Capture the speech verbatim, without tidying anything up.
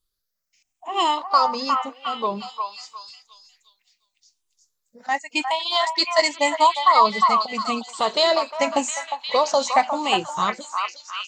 É, palmito, é bom. Mas aqui tem as pizzarias bem gostosas. Tem, comi- tem, só tem ali, tem coisas gostosas para comer, sabe?